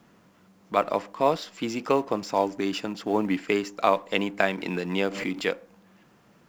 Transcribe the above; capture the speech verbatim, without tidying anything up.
But of course physical consultations won't be phased out anytime in the near future